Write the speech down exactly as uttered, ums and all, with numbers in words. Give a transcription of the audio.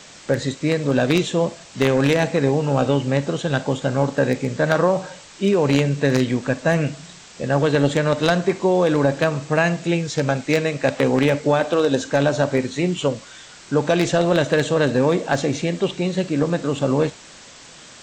persistiendo el aviso de oleaje de uno a dos metros en la costa norte de Quintana Roo y oriente de Yucatán. En aguas del Océano Atlántico, el huracán Franklin se mantiene en categoría cuatro de la escala Saffir-Simpson, localizado a las tres horas de hoy a seiscientos quince kilómetros al oeste